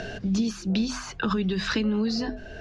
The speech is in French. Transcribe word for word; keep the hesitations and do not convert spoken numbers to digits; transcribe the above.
dix BIS rue de Frénouse,